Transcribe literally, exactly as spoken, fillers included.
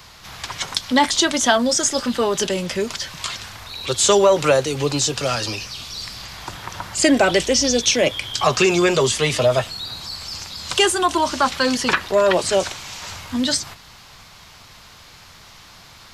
Next you'll be telling us it's looking forward to being cooked. But it's so well bred it wouldn't surprise me. Sinbad, if this is a trick... I'll clean your windows free forever. Give us another look at that photo. Why, what's up? I'm just...